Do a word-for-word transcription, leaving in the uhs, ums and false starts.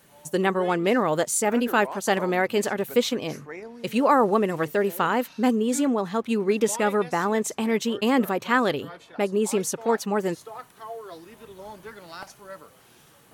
It's the number one mineral that seventy-five percent of Americans are deficient in. If you are a woman over thirty-five, magnesium will help you rediscover balance, energy, and vitality. Magnesium supports more than... Stock power, I'll leave it alone. They're going to last forever.